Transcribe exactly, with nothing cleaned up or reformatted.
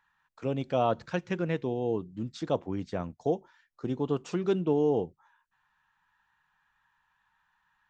그러니까 칼퇴근해도 눈치가 보이지 않고 그리고 또 출근도